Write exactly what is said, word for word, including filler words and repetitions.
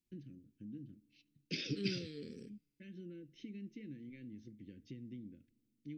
正常的，很正常。嗯。但是呢 ，T 跟键呢，应该你是比较坚定的。